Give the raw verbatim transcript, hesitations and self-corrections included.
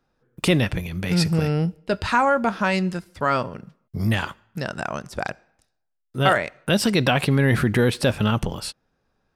kidnapping him, basically. Mm-hmm. The Power Behind the Throne. No. No, that one's bad. That, All right. That's like a documentary for George Stephanopoulos.